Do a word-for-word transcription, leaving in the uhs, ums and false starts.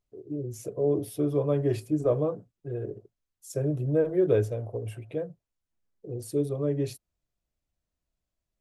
O söz ona geçtiği zaman e, seni dinlemiyor da sen konuşurken e, söz ona geçtiği